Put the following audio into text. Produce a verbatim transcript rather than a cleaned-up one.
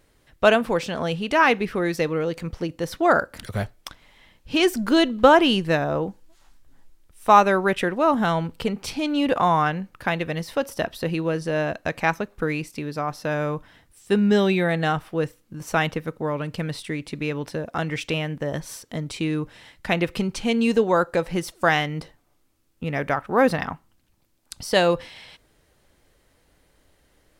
But unfortunately, he died before he was able to really complete this work. Okay. His good buddy, though, Father Richard Wilhelm, continued on kind of in his footsteps. So he was a, a Catholic priest. He was also familiar enough with the scientific world and chemistry to be able to understand this and to kind of continue the work of his friend, you know, Doctor Rosenau. So